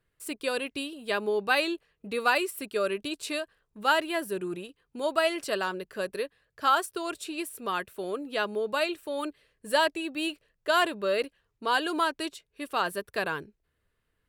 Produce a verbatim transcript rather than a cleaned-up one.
Security یا mobile device security چھِ واریاہ ضروٗری موبایل چلاونہٕ خٲطرٕ خاص طور چھِ یہِ سمارٹ فون یا موبایل فون ذاتی بیٚیہِ کارٕبٲرۍ معلوٗماتٕچ حفاظت کران۔